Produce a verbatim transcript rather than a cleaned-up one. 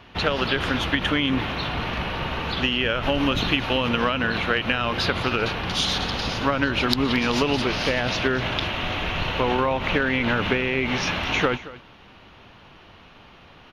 Tell the difference between the uh, homeless people and the runners right now, except for the runners are moving a little bit faster, but we're all carrying our bags, trudge.